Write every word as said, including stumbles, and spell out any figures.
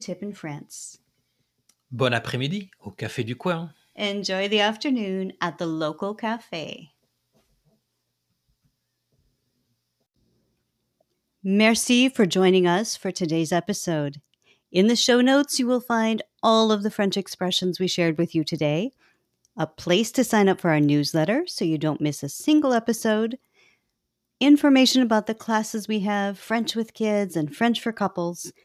tip in France. Bon après-midi au Café du Coin. Enjoy the afternoon at the local cafe. Merci for joining us for today's episode. In the show notes, you will find all of the French expressions we shared with you today, a place to sign up for our newsletter so you don't miss a single episode, information about the classes we have, French with Kids and French for Couples,